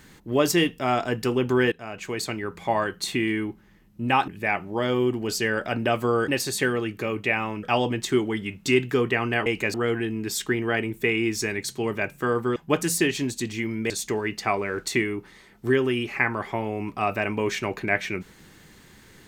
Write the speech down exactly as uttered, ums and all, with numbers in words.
Was it uh, a deliberate uh, choice on your part to not that road? Was there another necessarily go down element to it where you did go down that take as road in the screenwriting phase and explore that further? What decisions did you make as a storyteller to really hammer home uh, that emotional connection?